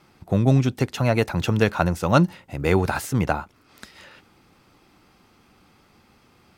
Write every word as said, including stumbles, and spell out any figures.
공공주택 청약에 당첨될 가능성은 매우 낮습니다.